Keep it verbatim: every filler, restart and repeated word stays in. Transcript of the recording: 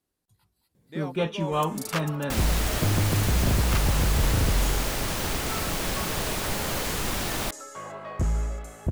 We'll get you out in ten minutes.